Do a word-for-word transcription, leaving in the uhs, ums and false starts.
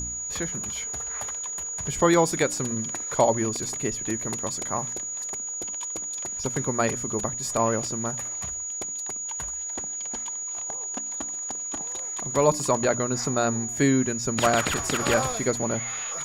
Different. We should probably also get some car wheels just in case we do come across a car. Because I think we might if we go back to Starry or somewhere. I've got lots of zombie aggro and some um, food and some wear kits over here if you guys want to